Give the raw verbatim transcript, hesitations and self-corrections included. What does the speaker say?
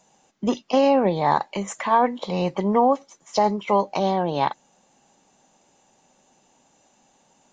The area is currently the North Central area.